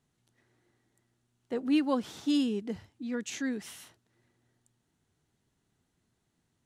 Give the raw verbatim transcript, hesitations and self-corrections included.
that we will heed your truth,